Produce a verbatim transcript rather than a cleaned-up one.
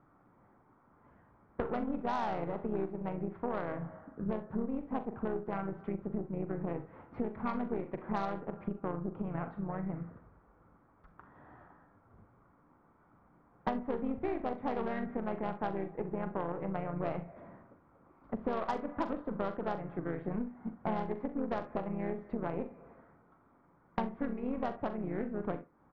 But when he died at the age of ninety-four, the police had to close down the streets of his neighborhood to accommodate the crowd of people who came out to mourn him. And so these days I try to learn from my grandfather's example in my own way. So I just published a book about introversion, and it took me about seven years to write. And for me, that seven years was like